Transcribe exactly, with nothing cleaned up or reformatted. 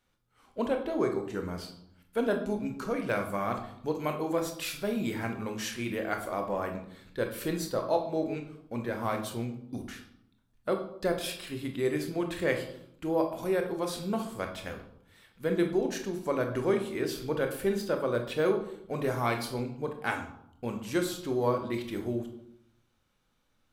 Und das tue ich auch jemals. Wenn das Buch ein Keuler wart, muss man owas zwei Handlungsschritte abarbeiten. Das Fenster abmogen und der Heizung ut. Auch das krieg ich jedes Mal recht. Da heuert owas noch wat tau. Wenn der Bootstuf, weil er durch ist, muss das Fenster, weil er tau und der Heizung muss an. Und just da liegt die Hof.